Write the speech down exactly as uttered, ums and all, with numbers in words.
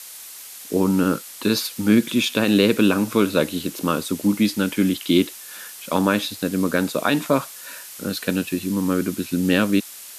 Und, äh, das möglichst dein Leben lang voll, sage ich jetzt mal, so gut wie es natürlich geht. Ist auch meistens nicht immer ganz so einfach. Es kann natürlich immer mal wieder ein bisschen mehr